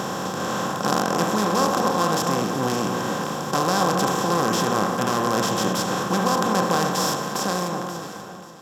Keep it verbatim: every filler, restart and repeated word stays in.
Uh, if we welcome honesty and we allow it to flourish in our, in our relationships, we welcome it by saying,